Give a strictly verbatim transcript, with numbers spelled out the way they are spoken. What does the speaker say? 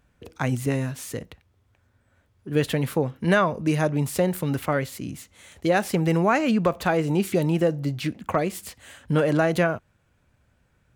Isaiah said. Verse twenty-four, now they had been sent from the Pharisees. They asked him, then why are you baptizing if you are neither the Jew- Christ nor Elijah?